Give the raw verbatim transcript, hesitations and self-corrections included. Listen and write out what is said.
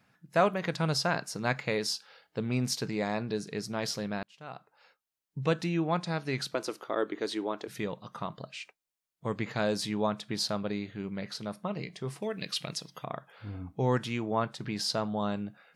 that would make a ton of sense. In that case, the means to the end is, is nicely matched up. But do you want to have the expensive car because you want to feel accomplished? Or because you want to be somebody who makes enough money to afford an expensive car? Mm. Or do you want to be someone